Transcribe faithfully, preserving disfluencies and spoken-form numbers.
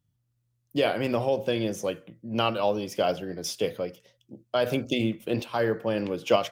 Yeah, I mean, the whole thing is, like, not all these guys are gonna stick, like, I think the entire plan was Josh